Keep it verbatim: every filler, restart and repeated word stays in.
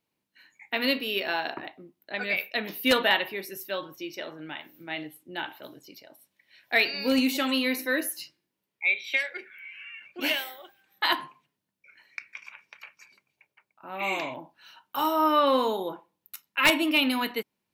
I'm going to be, uh, I'm okay. going to feel bad if yours is filled with details and mine, mine is not filled with details. All right. Mm. Will you show me yours first? I sure will. Oh. Oh. I think I know what this